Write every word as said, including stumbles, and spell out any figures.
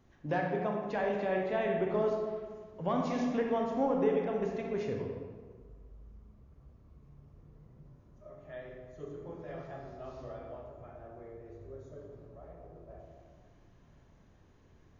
that become child, child, child, because once you split once more, they become distinguishable. Okay, so suppose I have a number, I want to find out where it is. Do I search to the right or the left?